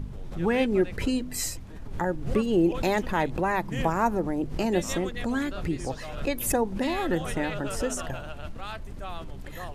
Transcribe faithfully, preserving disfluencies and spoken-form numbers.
when your peeps are being anti-black, bothering innocent black people. It's so bad in San Francisco.